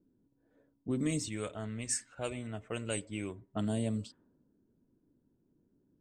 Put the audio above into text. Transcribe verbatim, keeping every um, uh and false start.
We miss you and miss having a friend like you, and I am